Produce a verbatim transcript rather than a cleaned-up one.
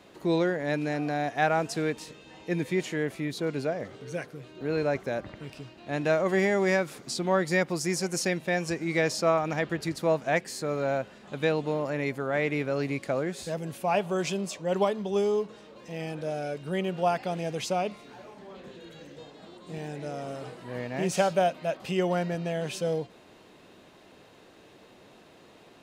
cooler and then uh, add on to it in the future if you so desire. Exactly. Really like that. Thank you. And uh, over here we have some more examples. These are the same fans that you guys saw on the Hyper two twelve X, so the, available in a variety of L E D colors. They have in five versions, red, white, and blue, and uh, green and black on the other side. And uh, Very nice. These have that, that P O M in there, so